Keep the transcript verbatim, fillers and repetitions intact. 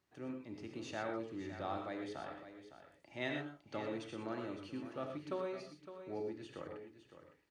bathroom and taking showers with your dog by your side. Hannah, don't waste your money on cute, fluffy toys. Will be destroyed.